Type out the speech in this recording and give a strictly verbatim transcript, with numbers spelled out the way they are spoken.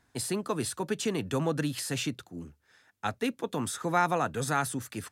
synkovi z kopičiny do modrých sešitků a ty potom schovávala do zásuvky v